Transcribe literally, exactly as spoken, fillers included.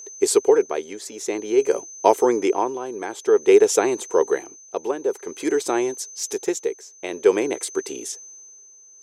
is supported by U C San Diego, offering the online Master of Data Science program, a blend of computer science, statistics, and domain expertise.